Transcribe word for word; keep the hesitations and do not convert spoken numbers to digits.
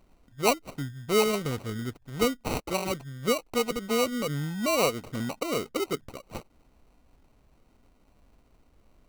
Once is boiled over with roast squads walked over the garden and miles from the earth, isn't it?